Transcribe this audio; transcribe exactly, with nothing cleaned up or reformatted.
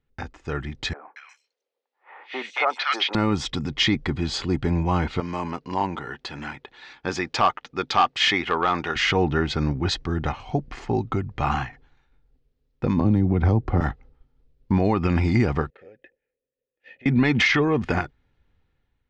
At thirty-two. He'd touched his nose to the cheek of his sleeping wife a moment longer tonight, as he tucked the top sheet around her shoulders and whispered a hopeful goodbye. The money would help her, more than he ever could. He'd made sure of that.